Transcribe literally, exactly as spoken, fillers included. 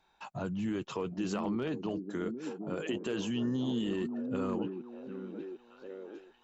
a dû être désarmé, donc euh, États-Unis et euh,